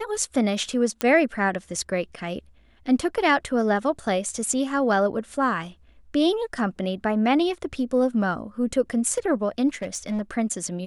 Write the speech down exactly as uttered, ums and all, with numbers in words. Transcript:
it was finished, he was very proud of this great kite, and took it out to a level place to see how well it would fly, being accompanied by many of the people of Mo, who took considerable interest in the prince's amusement.